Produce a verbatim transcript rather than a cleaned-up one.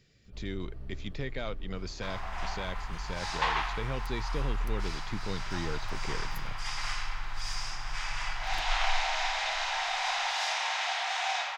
to, if you take out, you know, the sack, the sacks and the sack yardage, they held, they still held Florida to two point three yards per carry. You know?